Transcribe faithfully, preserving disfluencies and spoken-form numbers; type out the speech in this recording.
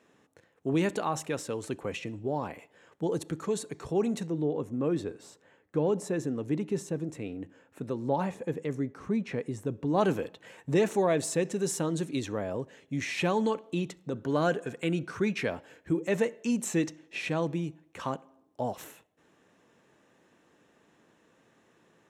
Well, we have to ask ourselves the question, why? Well, it's because according to the law of Moses, God says in Leviticus seventeen, "For the life of every creature is the blood of it. Therefore I have said to the sons of Israel, you shall not eat the blood of any creature. Whoever eats it shall be cut off."